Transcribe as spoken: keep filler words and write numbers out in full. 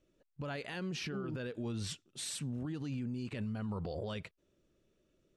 but I am sure mm. that it was really unique and memorable. Like,